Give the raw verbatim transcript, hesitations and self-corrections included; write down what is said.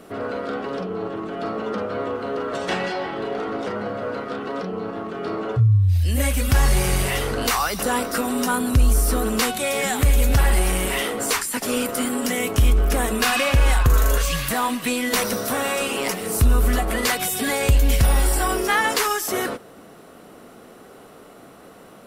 내게 말해 너의 달콤한 미소는 내게 내게 말해 속삭이듯 내 귓가에 말해 Don't be like a prey Smooth like a, like a snake 손 나고 싶어